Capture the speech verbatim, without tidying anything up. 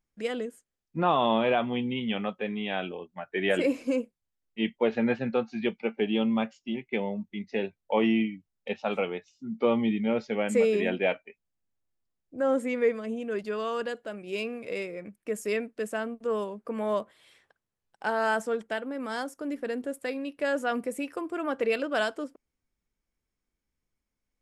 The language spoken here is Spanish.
Diales. No, era muy niño, no tenía los materiales. Sí. Y pues en ese entonces yo prefería un Max Steel que un pincel. Hoy es al revés. Todo mi dinero se va en material Sí. de arte. No, sí, me imagino. Yo ahora también eh, que estoy empezando como a soltarme más con diferentes técnicas, aunque sí compro materiales baratos